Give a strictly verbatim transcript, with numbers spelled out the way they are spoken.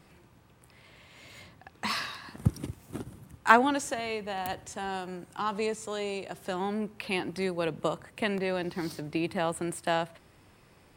I want to say that um, obviously a film can't do what a book can do in terms of details and stuff.